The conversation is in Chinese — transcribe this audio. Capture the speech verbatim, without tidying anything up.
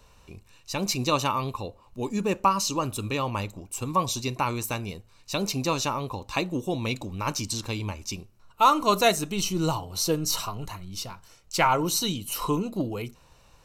想请教一下 Uncle， 我预备八十万准备要买股，存放时间大约三年，想请教一下 Uncle， 台股或美股哪几支可以买进？ Uncle 在此必须老生常谈一下，假如是以存股为